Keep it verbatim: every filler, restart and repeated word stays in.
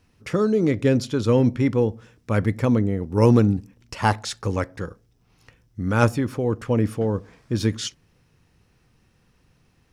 turning against his own people by becoming a Roman tax collector. Matthew four twenty-four is extremely